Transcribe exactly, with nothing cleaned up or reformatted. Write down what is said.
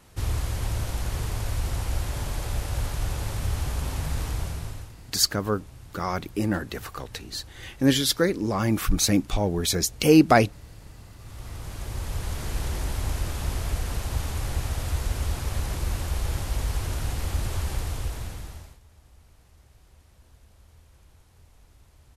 Discover God in our difficulties. And there's this great line from Saint Paul where he says, day by